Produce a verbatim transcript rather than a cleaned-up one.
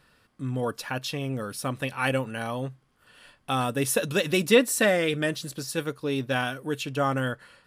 more touching or something. I don't know. Uh, they said they, they did say mention specifically that Richard Donner